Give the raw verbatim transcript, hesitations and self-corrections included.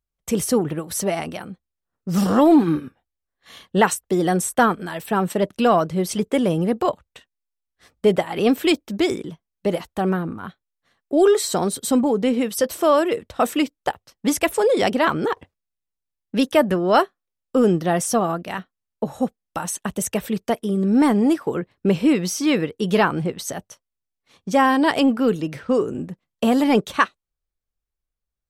till Solrosvägen. Vroom! Lastbilen stannar framför ett gladhus lite längre bort. Det där är en flyttbil, berättar mamma. Olssons som bodde i huset förut har flyttat. Vi ska få nya grannar. Vilka då? Undrar Saga och hoppas att det ska flytta in människor med husdjur i grannhuset. Gärna en gullig hund eller en katt.